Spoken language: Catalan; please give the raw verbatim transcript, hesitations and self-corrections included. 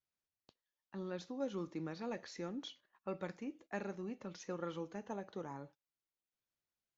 En les dues últimes eleccions, el partit ha reduït el seu resultat electoral.